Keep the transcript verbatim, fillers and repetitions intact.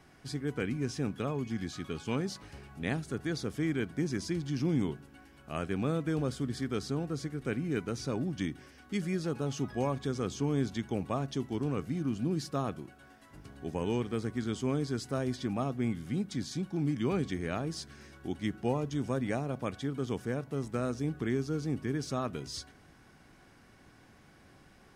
Secretaria Central de Licitações, nesta terça-feira, dezesseis de junho. A demanda é uma solicitação da Secretaria da Saúde e visa dar suporte às ações de combate ao coronavírus no Estado. O valor das aquisições está estimado em vinte e cinco milhões de reais, o que pode variar a partir das ofertas das empresas interessadas.